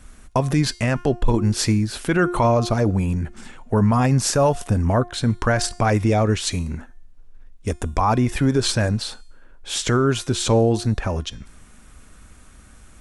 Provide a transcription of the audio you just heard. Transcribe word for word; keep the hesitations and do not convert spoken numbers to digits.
Of these ample potencies, fitter cause, I ween, were mind self than marks impressed by the outer scene. Yet the body through the sense stirs the soul's intelligence.